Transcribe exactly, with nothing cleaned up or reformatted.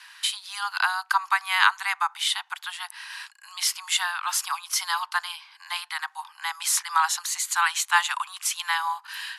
Šídil kampaně Andreje Babiše, protože myslím, že vlastně o nic jiného tady nejde, nebo nemyslím, ale jsem si zcela jistá, že o nic jiného